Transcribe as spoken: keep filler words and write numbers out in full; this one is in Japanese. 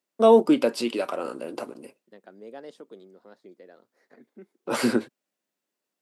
が多くいた地域だからなんだよね、多分ね。なんかメガネ職人の話みたいだな。